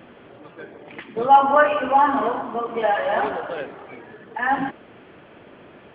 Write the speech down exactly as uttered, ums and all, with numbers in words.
Головой Иванов, Болгария.